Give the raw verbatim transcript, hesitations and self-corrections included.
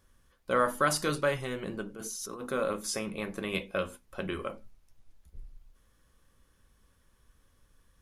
There are frescoes by him in the Basilica of Saint Anthony of Padua.